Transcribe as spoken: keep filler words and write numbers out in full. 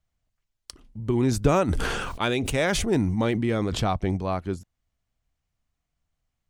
Boone is done. I think Cashman might be on the chopping block as